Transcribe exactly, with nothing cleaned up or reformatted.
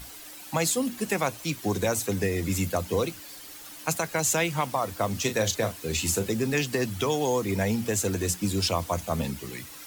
Mai sunt câteva tipuri de astfel de vizitatori, asta ca să ai habar cam ce te așteaptă și să te gândești de două ori înainte să le deschizi ușa apartamentului.